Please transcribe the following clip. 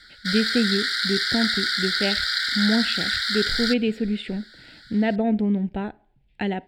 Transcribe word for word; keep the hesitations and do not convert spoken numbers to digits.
d'essayer, de tenter, de faire moins cher, de trouver des solutions. N'abandonnons pas à la